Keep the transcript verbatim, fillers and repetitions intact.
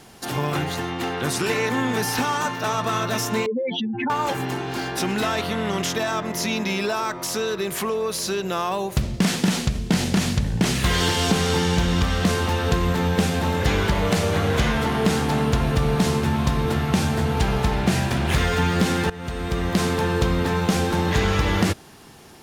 Das Leben ist hart, aber das nehme ich in Kauf. Zum Leichen und Sterben ziehen die Lachse den Fluss hinauf.